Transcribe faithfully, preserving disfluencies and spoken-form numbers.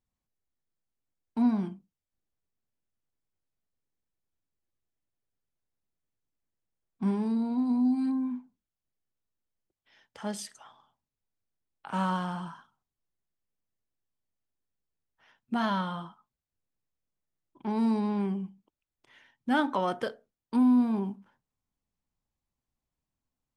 うん。うーん。確か。ああ。まあ、うんうん。なんかわた、うん。